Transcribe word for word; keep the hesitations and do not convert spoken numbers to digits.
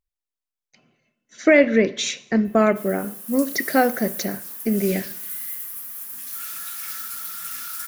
Friedrich and Barbara moved to Calcutta, India.